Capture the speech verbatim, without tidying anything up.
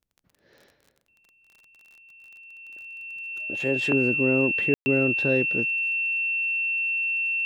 Chanshu is a ground, pure ground type.